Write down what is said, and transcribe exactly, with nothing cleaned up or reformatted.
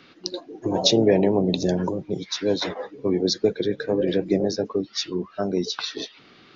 Amakimbirane yo mu miryango ni ikibazo ubuyobozi bw'Akarere ka Burera bwemeza ko kibuhangayikishije